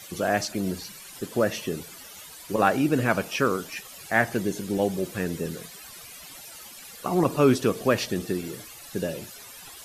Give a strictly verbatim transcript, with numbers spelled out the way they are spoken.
was asking this, the question, will I even have a church after this global pandemic? I want to pose to a question to you today.